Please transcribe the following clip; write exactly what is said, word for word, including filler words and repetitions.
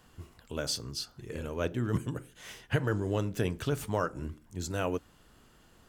lessons. Yeah. You know, I do remember, I remember one thing, Cliff Martin, who's now with